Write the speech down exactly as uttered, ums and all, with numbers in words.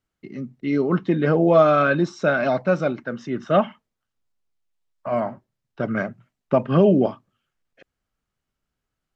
انت قلت اللي هو لسه اعتزل التمثيل صح؟ اه. تمام. طب هو